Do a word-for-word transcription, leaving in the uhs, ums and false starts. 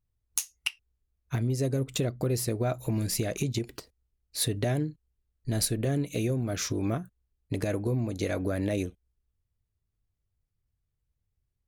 Amaizi agarikukira kukoresibwa omu nsi ya Egypt, Sudan na Sudan ey'omu mashuuma nigaruga omu mugyera gwa Nile.